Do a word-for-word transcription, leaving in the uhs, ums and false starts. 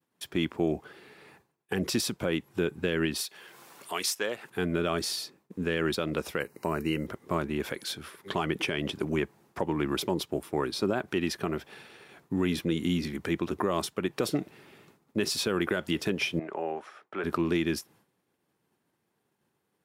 people anticipate that there is ice there and that ice there is under threat by the imp- by the effects of climate change that we're probably responsible for it. So that bit is kind of reasonably easy for people to grasp, but it doesn't necessarily grab the attention of political leaders